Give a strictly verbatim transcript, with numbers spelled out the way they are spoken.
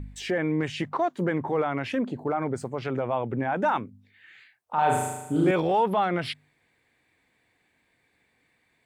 שהן משיקות בין כל האנשים, כי כולנו בסופו של דבר בני אדם. אז לרוב האנשים